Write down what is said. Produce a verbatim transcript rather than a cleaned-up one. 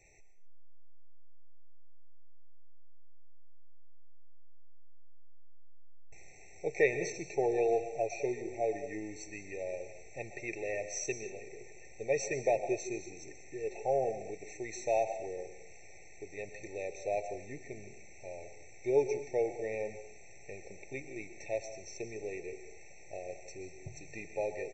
Okay, in this tutorial, I'll show you how to use the uh, M P Lab simulator. The nice thing about this is, is at home with the free software, with the M P Lab software, you can uh, build your program and completely test and simulate it uh, to, to debug it